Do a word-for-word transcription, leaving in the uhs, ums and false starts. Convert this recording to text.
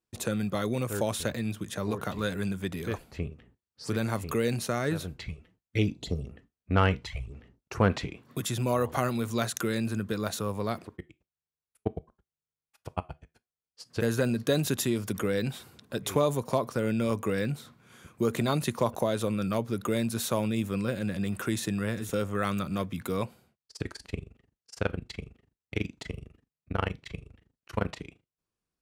determined by one of four settings, which I'll look at later in the video. fifteen, we then have grain size, seventeen, eighteen, nineteen, twenty, which is more apparent with less grains and a bit less overlap. three, four, five, six, There's then the density of the grains. At twelve o'clock there are no grains. Working anti-clockwise on the knob, the grains are sown evenly and at an increasing rate as further around that knob you go. sixteen, seventeen, eighteen, nineteen, twenty.